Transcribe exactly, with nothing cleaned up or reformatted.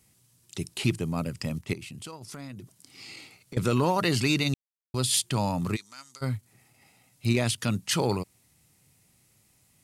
to keep them out of temptation. So, friend, if the Lord is leading you to a storm, remember He has control of